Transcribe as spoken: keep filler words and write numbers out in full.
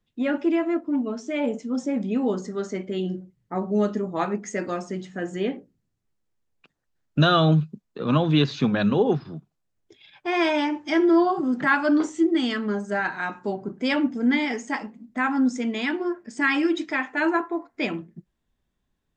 E eu queria ver com você se você viu ou se você tem algum outro hobby que você gosta de fazer. Não, eu não vi esse filme. É novo? É, é novo, tava nos cinemas há, há pouco tempo, né? Sa- Tava no cinema, saiu de cartaz há pouco tempo.